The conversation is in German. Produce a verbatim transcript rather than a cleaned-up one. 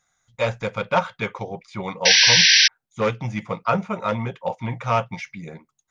Erst der Verdacht der Korruption aufkommt, sollten Sie von Anfang an mit offenen Karten spielen.